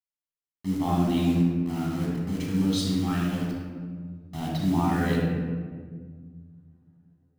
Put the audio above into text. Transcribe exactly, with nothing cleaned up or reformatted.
vomiting, uh, which are mostly mild uh, to moderate.